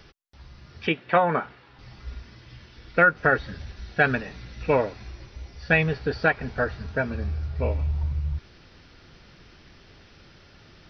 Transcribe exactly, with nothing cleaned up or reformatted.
Chitona. Third person, feminine, plural. Same as the second person, feminine, plural.